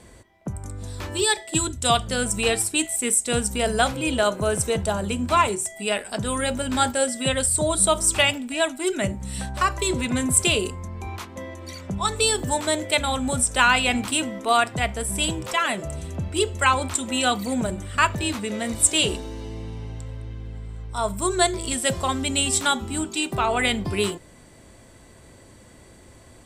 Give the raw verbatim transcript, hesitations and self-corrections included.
We are cute daughters, we are sweet sisters, we are lovely lovers, we are darling wives, we are adorable mothers, we are a source of strength, we are women. Happy Women's Day. Only a woman can almost die and give birth at the same time. Be proud to be a woman. Happy Women's Day. A woman is a combination of beauty, power and brain.